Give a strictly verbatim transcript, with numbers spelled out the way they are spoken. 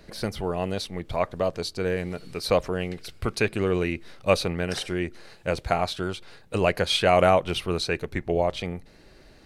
Since we're on this and we talked about this today and the, the suffering, particularly us in ministry as pastors, like a shout out just for the sake of people watching.